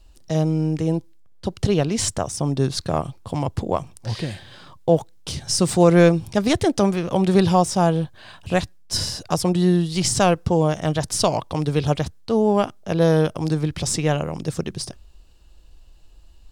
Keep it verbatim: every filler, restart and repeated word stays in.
en, det är en topp tre-lista som du ska komma på. Okay. Och så får du, jag vet inte om, om du vill ha så här rätt, alltså om du gissar på en rätt sak, om du vill ha rätt då eller om du vill placera dem, det får du bestämma.